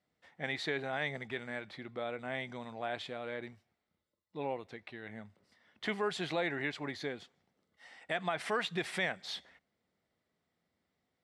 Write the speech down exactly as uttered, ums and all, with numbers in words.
And he says, I ain't going to get an attitude about it, and I ain't going to lash out at him. The Lord will take care of him. Two verses later, here's what he says. At my first defense,